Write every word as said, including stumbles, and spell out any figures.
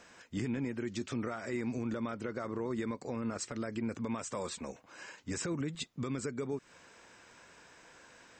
ይህንን የድርጅቱን ራዕይም እውን ለማድረግ አብሮ የመቆምን አስፈላጊነት በማስታወስ ነው። የሰው ልጅ በመዘገበው